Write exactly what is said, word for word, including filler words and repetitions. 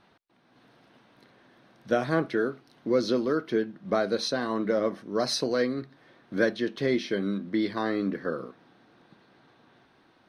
The hunter was alerted by the sound of rustling vegetation behind her.